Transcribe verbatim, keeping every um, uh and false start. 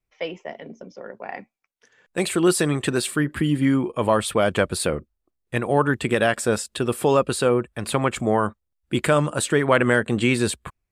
face it in some sort of way. Thanks for listening to this free preview of our Swag episode. In order to get access to the full episode and so much more, become a Straight White American Jesus